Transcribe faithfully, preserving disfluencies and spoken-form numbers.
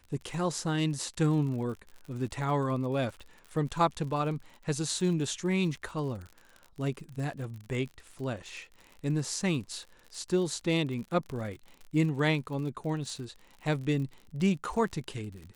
The calcined stonework of the tower on the left, from top to bottom, has assumed a strange color, like that of baked flesh, and the saints, still standing upright in rank on the cornices, have been decorticated